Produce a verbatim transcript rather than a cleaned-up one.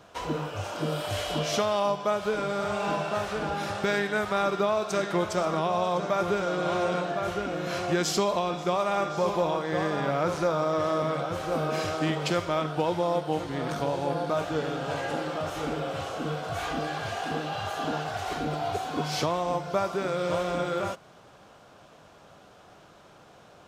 شام بده بین مردا تک و تنها بده. یه سوال دارم بابایی ازت، این که من بابامو میخوام بده. شام بده